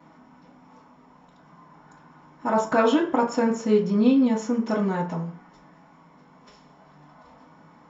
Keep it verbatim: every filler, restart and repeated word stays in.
расскажи процент соединения с интернетом